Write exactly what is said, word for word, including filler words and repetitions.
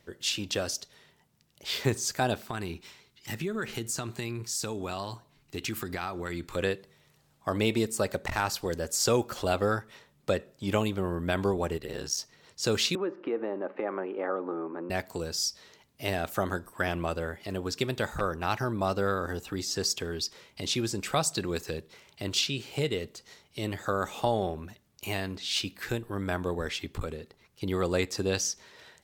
She just, it's kind of funny. Have you ever hid something so well that you forgot where you put it? Or maybe it's like a password that's so clever, but you don't even remember what it is. So she was given a family heirloom, a necklace uh, from her grandmother, and it was given to her, not her mother or her three sisters, and she was entrusted with it, and she hid it in her home, and she couldn't remember where she put it. Can you relate to this?